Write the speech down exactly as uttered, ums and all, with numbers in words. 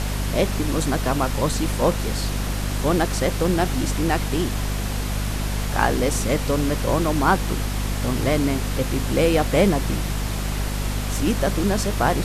έτοιμος να καμακώσει φώκες, φώναξε τον να βγει στην ακτή. Κάλεσέ τον με το όνομά του, τον λένε επιπλέει απέναντι. Ζήτα του να σε πάρει